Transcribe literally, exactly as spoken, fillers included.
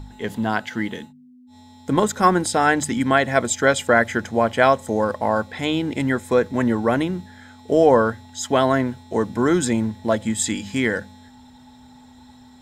if not treated. The most common signs that you might have a stress fracture to watch out for are pain in your foot when you're running, or swelling or bruising like you see here.